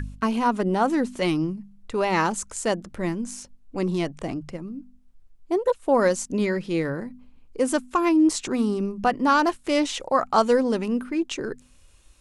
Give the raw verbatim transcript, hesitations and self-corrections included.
"I have another thing to ask," said the prince, when he had thanked him. "In the forest near here is a fine stream, but not a fish or other living creature.